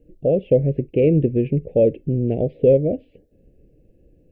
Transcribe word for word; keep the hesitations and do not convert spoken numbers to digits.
also has a game division called Now Servers.